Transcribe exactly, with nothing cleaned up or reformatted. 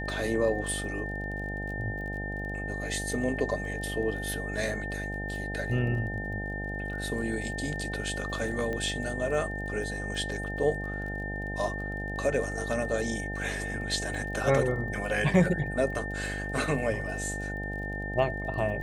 対話をする。だから質問とかもそうですよねみたいに聞いたり、うん、そういう生き生きとした会話をしながらプレゼンをしていくと、あ、彼はなかなかいいプレゼンをしたねって後で言ってもらえるんじゃないかなと思います。なんかはい、